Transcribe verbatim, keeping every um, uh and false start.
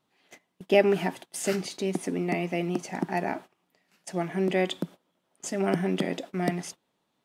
Again, we have percentages, so we know they need to add up to one hundred. So one hundred minus